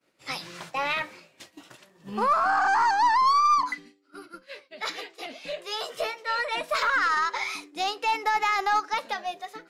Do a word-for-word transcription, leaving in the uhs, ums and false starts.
はい、だらん。おー全員天堂でさ、全員天堂であのお菓子食べるとさ、